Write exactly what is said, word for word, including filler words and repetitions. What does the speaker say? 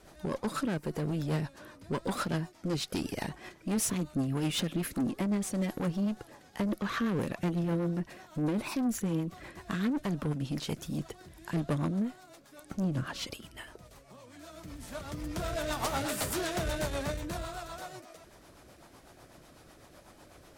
وأخرى بدوية وأخرى نجدية. يسعدني ويشرفني أنا سناء وهيب أن أحاور اليوم ملحم زين عن ألبومه الجديد، ألبوم اثنين وعشرين.